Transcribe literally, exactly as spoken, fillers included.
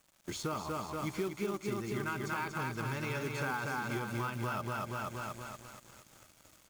yourself. You feel guilty that you're not tackling the many other tasks that you have lined up.